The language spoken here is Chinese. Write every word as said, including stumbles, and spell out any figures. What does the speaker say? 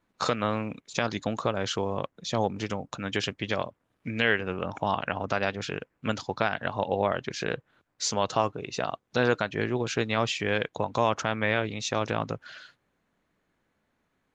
可能像理工科来说，像我们这种可能就是比较 nerd 的文化，然后大家就是闷头干，然后偶尔就是 small talk 一下。但是感觉如果是你要学广告、传媒啊、营销这样的，